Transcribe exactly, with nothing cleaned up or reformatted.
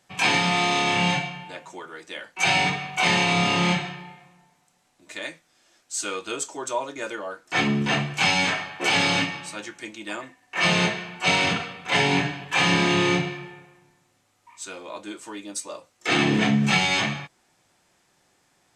that chord right there. Okay? So those chords all together are, slide your pinky down. So I'll do it for you again slow.